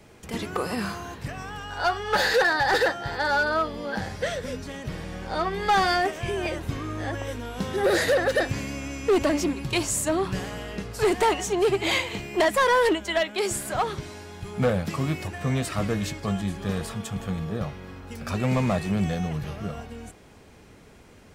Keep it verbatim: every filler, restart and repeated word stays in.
기다릴 거예요. 엄마, 엄마, 엄마 어디 있어? 왜 당신 믿겠어? 왜 당신이 나 사랑하는 줄 알겠어? 네, 거기 덕평리 사백이십 번지 일대 삼천 평인데요. 가격만 맞으면 내놓으려고요.